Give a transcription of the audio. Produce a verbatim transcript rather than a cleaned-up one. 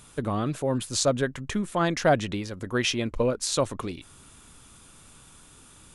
Aegon forms the subject of two fine tragedies of the Grecian poet Sophocles.